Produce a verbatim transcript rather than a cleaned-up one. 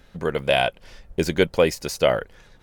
of that is a good place to start.